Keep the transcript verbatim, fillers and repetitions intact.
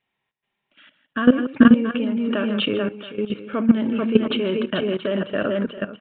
Alex Manoogian's statue is prominently featured at the centre of the